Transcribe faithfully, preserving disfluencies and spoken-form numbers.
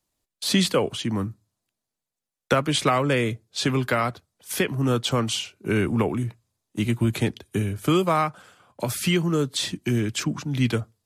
Sidste år, Simon, der beslaglagde Civil Guard fem hundrede tons øh, ulovlig, ikke godkendt øh, fødevarer, og fire hundrede tusind liter